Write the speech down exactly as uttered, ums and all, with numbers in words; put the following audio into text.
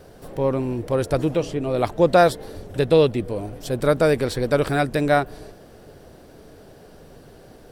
por, por estatutos, sino de las cuotas de todo tipo. Se trata de que el secretario general tenga